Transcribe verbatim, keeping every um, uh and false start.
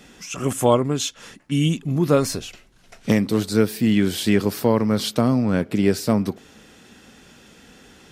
reformas e mudanças. Entre os desafios e reformas estão a criação de